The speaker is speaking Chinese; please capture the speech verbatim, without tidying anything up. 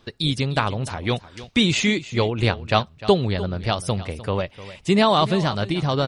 易经大龙采用，必须有两张动物园的门票送给各位。今天我要分享的第一条段